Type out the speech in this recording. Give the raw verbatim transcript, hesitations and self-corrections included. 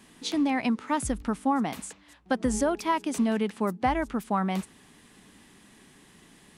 mention their impressive performance, but the Zotac is noted for better performance